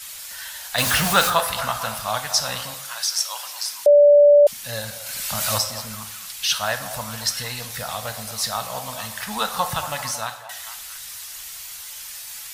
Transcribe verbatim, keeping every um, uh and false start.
Ein kluger Kopf, ich mache dann Fragezeichen, heißt es auch in diesem, äh, aus diesem Schreiben vom Ministerium für Arbeit und Sozialordnung. Ein kluger Kopf hat mal gesagt,